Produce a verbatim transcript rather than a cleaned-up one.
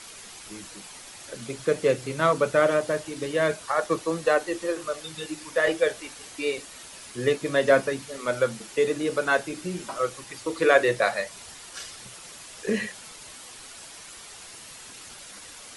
जी, जी। दिक्कत क्या थी ना, वो बता रहा था कि भैया खा तो तुम जाते थे, मम्मी मेरी कुटाई करती थी कि लेके मैं जाता ही, मतलब तेरे लिए बनाती थी और तू किसको खिला देता है।